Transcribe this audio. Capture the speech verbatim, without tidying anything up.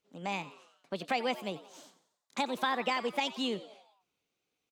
Amen. Would you pray with me? Heavenly Father, God, we thank you